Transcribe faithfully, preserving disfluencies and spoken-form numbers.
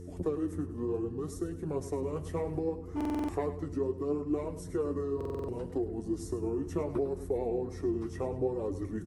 مختلفی داره، مثل اینکه مثلا چند بار خط جاده رو لمس کرده، مثلا ترمز اضطراری چند بار فعال شده، چند بار از ریتم